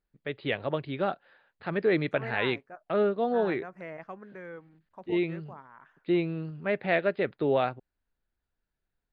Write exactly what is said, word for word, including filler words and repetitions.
ไปเถียงเขาบางทีก็ทำให้ตัวเองมีก็ไม่ได้ปัญหาอีกก็เออก็งอ่างอีกก็แพ้เขาเหมันเดิมเขาพูดจริงเยอะกว่าจริงไม่แพ้ก็เจ็บตัว